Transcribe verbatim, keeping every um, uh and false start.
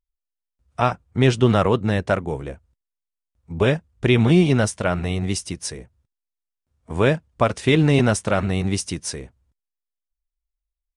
А. Международная торговля. Б. Прямые иностранные инвестиции. В. Портфельные иностранные инвестиции.